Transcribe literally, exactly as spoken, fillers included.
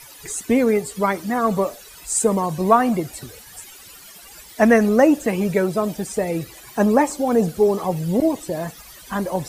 experience right now, but some are blinded to it. And then later he goes on to say, unless one is born of water and of